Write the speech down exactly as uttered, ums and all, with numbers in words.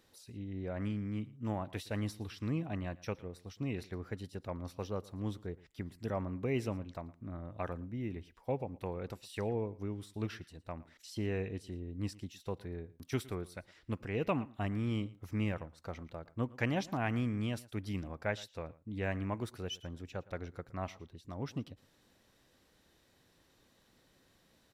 и они не, ну, то есть они слышны, они отчетливо слышны. Если вы хотите там наслаждаться музыкой, каким-то драм-н-бейзом или там ар энд би или хип-хопом, то это все вы услышите. Там все эти низкие частоты чувствуются, но при этом они в меру, скажем так. Ну, конечно, они не студийного качества. Я не могу сказать, что они звучат так же, как наши вот эти наушники.